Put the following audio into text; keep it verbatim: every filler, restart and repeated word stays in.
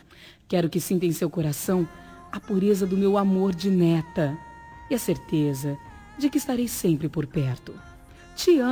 Quero que sinta em seu coração a pureza do meu amor de neta e a certeza de que estarei sempre por perto. Te amo.